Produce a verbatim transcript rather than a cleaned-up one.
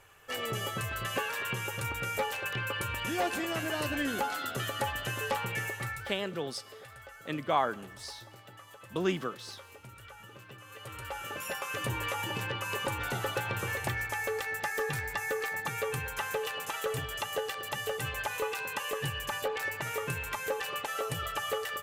Candles in the gardens. Believers.